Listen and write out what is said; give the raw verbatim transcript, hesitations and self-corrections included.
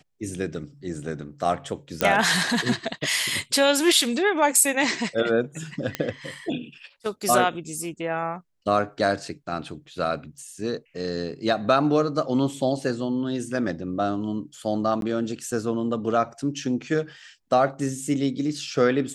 İzledim, izledim. Dark çok Ya güzel. çözmüşüm değil mi bak seni? Evet. Çok güzel Dark, bir diziydi ya. Dark gerçekten çok güzel bir dizi. Ee, ya ben bu arada onun son sezonunu izlemedim. Ben onun sondan bir önceki sezonunda bıraktım. Çünkü Dark dizisiyle ilgili şöyle bir